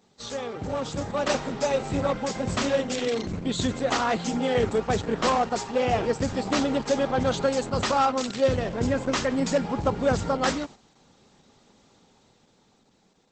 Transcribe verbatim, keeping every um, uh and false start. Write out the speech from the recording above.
Можно порядку дайте работать с лением. Пишите ахинею, твой патч приход отслед. Если ты с ними не в теме, поймешь, что есть на самом деле. На несколько недель будто бы остановил.